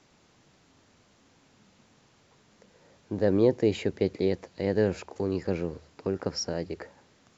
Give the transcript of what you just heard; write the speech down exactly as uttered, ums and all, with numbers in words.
да мне то еще пять лет а я даже в школу не хожу только в садик